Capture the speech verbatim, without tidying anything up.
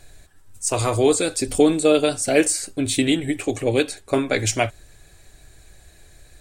Saccharose, Zitronensäure, Salz und Chilinhydrochlorid kommen bei Geschmack